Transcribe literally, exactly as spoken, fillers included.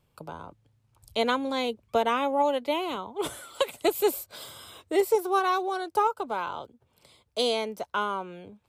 about. And I'm like, but I wrote it down. This is, this is what I want to talk about. And, um,